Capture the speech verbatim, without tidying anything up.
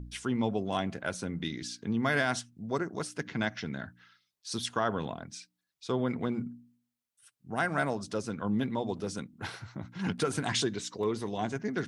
free mobile line to S M Bs. And you might ask, what what's the connection there? Subscriber lines. So when when Ryan Reynolds doesn't, or Mint Mobile doesn't doesn't actually disclose their lines, I think there's